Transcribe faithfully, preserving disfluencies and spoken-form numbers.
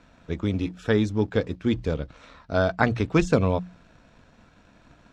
e quindi Facebook e Twitter. Eh, anche questa è una